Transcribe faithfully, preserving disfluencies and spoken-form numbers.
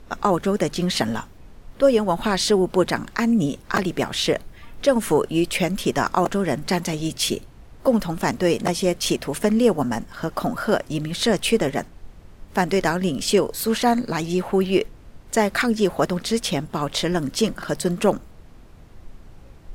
澳洲的精神了。多元文化事务部长安妮·阿里表示，政府与全体的澳洲人站在一起，共同反对那些企图分裂我们和恐吓移民社区的人。反对党领袖苏珊·莱伊呼吁，在抗议活动之前保持冷静和尊重。